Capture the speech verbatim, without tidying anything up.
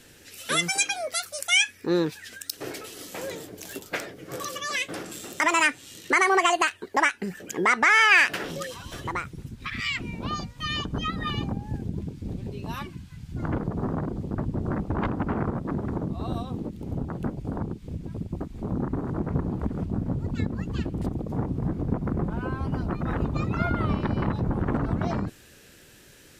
Hmm. Aba na na. Mama mo magalit na. Baba. Baba. Baba.